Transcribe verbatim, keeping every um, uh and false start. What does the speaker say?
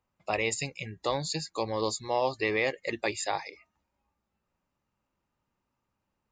Aparecen entonces como dos modos de ver el paisaje.